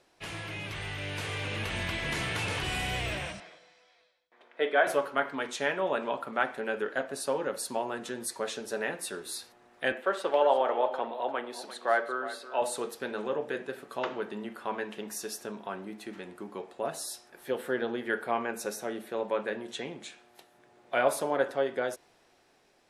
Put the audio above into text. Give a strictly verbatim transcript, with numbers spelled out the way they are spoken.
Hey guys, welcome back to my channel and welcome back to another episode of Small Engines Questions and Answers. And first of all, I want to welcome all my new subscribers. Also, it's been a little bit difficult with the new commenting system on YouTube and Google plus. Feel free to leave your comments as to how you feel about that new change. I also want to tell you guys